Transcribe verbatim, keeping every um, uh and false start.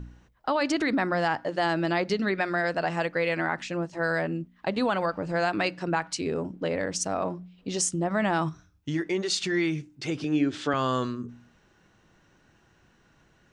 Oh, I did remember that them, and I didn't remember that I had a great interaction with her, and I do want to work with her. That might come back to you later, so you just never know. Your industry taking you from